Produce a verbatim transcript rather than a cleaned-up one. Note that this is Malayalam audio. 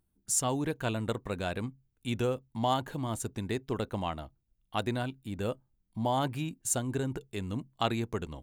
സൗര കലണ്ടർ പ്രകാരം ഇത് മാഘമാസത്തിന്റെ തുടക്കമാണ്, അതിനാൽ ഇത് മാഗി സംഗ്രന്ദ് എന്നും അറിയപ്പെടുന്നു.